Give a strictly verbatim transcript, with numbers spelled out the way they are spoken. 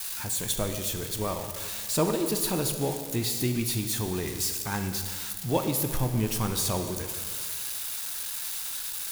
had some exposure to it as well. So why don't you just tell us what this D B T tool is and what is the problem you're trying to solve with it?